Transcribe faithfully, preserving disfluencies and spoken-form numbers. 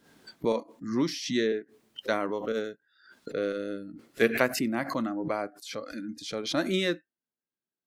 با روش چیه در واقع دقتی نکنم و بعد انتشارش نه. این